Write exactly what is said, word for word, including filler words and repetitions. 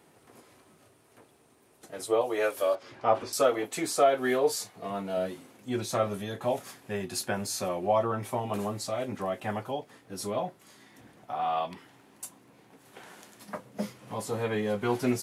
as well. We have uh, off the side, we have two side reels on uh, either side of the vehicle. They dispense uh, water and foam on one side and dry chemical as well. Um, also have a uh, built-in